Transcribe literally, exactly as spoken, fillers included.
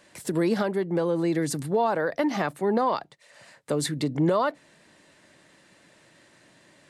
three hundred milliliters of water, and half were not. Those who did not